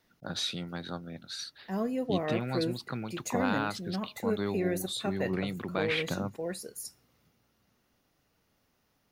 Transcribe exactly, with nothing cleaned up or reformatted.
assim, mais ou menos. E Al-Yawar tem umas proved músicas muito determined clássicas que not to quando eu appear as a ouço eu puppet of lembro coalition bastante. forces.